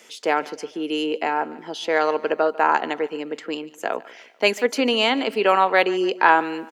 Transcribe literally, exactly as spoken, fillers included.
down to Tahiti. Um, he'll share a little bit about that and everything in between. So thanks for tuning in. If you don't already um,